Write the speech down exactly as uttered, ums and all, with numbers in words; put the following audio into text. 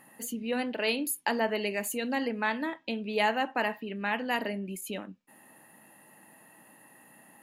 Recibió en Reims a la delegación alemana enviada para firmar la rendición.